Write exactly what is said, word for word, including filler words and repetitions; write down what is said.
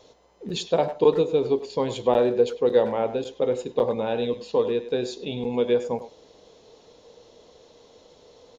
listar todas as opções válidas programadas para se tornarem obsoletas em uma versão.